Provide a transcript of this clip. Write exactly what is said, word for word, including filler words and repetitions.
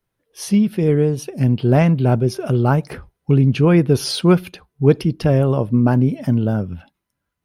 Seafarers and landlubbers alike will enjoy this swift, witty tale of money and love.